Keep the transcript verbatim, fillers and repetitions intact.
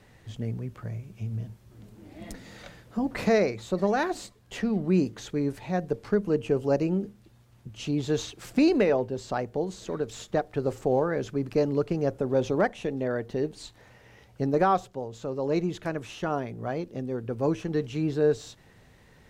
In his name we pray, amen. Amen. Okay, so the last two weeks we've had the privilege of letting Jesus' female disciples sort of step to the fore as we begin looking at the resurrection narratives in the Gospels. So the ladies kind of shine, right, in their devotion to Jesus,